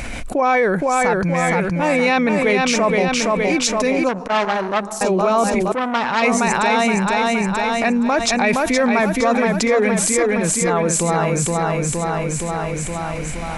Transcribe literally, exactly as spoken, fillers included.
Choir, choir, choir. I am in great trouble, trouble. Each dingle bell I loved so well before my eyes is dying, dying, dying. And much I fear my brother dear in sickness now is lying.